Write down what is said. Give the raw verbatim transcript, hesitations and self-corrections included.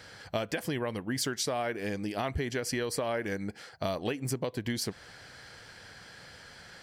uh, definitely around the research side and the on-page S E O side. And uh, Leighton's about to do some